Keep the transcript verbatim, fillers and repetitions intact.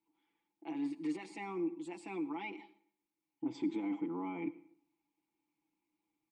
Uh, does, does that sound, does that sound right? That's exactly right.